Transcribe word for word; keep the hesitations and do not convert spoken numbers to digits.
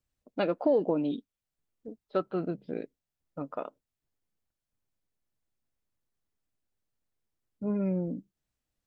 なんか交互に、ちょっとずつ、なんか、うん。